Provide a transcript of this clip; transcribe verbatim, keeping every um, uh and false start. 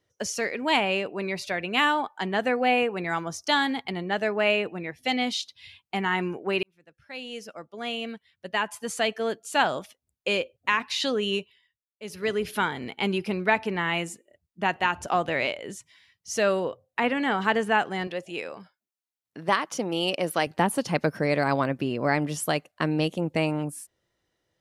a certain way when you're starting out, another way when you're almost done, and another way when you're finished. And I'm waiting for the praise or blame, but that's the cycle itself. It actually is really fun, and you can recognize that that's all there is. So I don't know. How does that land with you? That to me is like, that's the type of creator I want to be, where I'm just like, I'm making things